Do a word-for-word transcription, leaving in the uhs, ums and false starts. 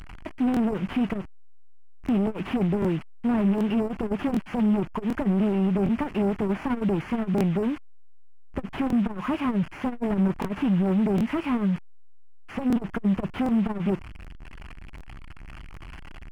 Lưu lượng truy cập, tỷ lệ chuyển đổi. Ngoài những yếu tố trên, doanh nghiệp cũng cần lưu ý đến các yếu tố sau để ét e o bền vững. Tập trung vào khách hàng. ét e o là một quá trình hướng đến khách hàng. Doanh nghiệp cần tập trung vào việc